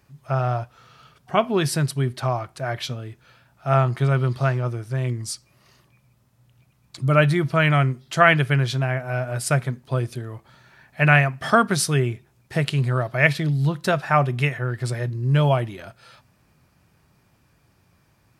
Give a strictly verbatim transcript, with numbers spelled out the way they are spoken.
uh, probably since we've talked, actually, because um, I've been playing other things. But I do plan on trying to finish an, a, a second playthrough, and I am purposely picking her up. I actually looked up how to get her because I had no idea.